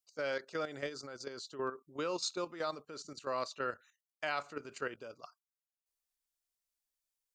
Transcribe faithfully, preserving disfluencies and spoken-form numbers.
that Killian Hayes and Isaiah Stewart will still be on the Pistons roster after the trade deadline.